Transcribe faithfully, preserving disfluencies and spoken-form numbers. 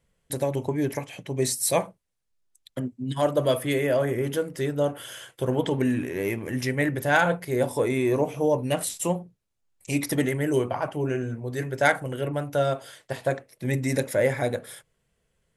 انت تاخده كوبي وتروح تحطه بيست، صح؟ النهارده بقى في اي اي ايجنت يقدر تربطه بالجيميل بتاعك، ياخد يروح هو بنفسه يكتب الايميل ويبعته للمدير بتاعك من غير ما انت تحتاج تمد ايدك في اي حاجه.